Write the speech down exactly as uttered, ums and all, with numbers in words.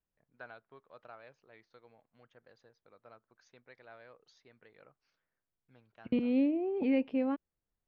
The Notebook otra vez, la he visto como muchas veces, pero The Notebook siempre que la veo, siempre lloro. Me encanta. Sí, ¿y de qué va?